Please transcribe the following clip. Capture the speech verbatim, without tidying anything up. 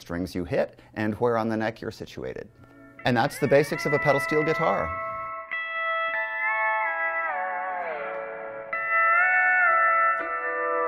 strings you hit and where on the neck you're situated. And that's the basics of a pedal steel guitar.